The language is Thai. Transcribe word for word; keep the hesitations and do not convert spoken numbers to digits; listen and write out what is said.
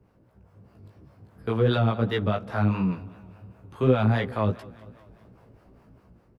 คือเวลาปฏิบัติธรรมเพื่อให้เข้า